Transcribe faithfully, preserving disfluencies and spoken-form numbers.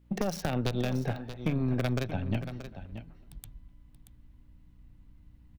a Sunderland, in Gran Bretagna.